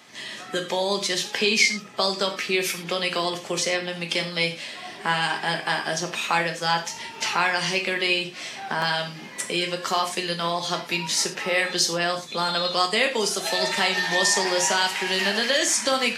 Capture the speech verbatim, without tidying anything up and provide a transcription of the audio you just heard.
The ball just patient build up here from Donegal. Of course, Evelyn McGinley uh, uh, as a part of that. Tara Higgerty, um, Eva Caulfield and all have been superb as well. Lana McLeod. There goes the full-time whistle this afternoon, and it is Donegal.